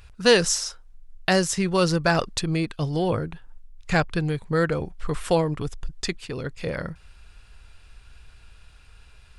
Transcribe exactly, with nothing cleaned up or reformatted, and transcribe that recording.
This, as he was about to meet a lord, Captain McMurdo performed with particular care.